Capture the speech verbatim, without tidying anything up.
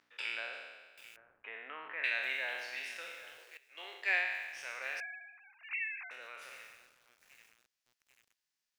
que nunca en la vida has visto, nunca sabrás dónde vas a